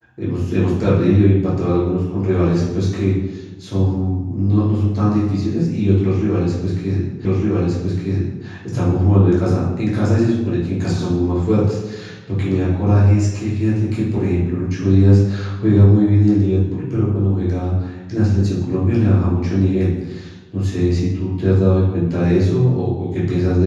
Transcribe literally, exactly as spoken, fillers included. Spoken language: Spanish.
Hemos, hemos perdido y empatado algunos con rivales pues que son, no, no son tan difíciles y otros rivales pues que estamos jugando en casa. En casa se supone que en casa somos más fuertes. Lo que me da coraje es que fíjate que, por ejemplo, Lucho Díaz juega muy bien en el Liverpool, pero cuando juega en la selección Colombia le baja mucho el nivel. No sé si tú te has dado cuenta de eso o, o qué piensas